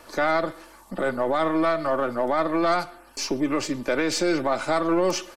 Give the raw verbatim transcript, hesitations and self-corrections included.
renovarla, no renovarla, subir los intereses, bajarlos.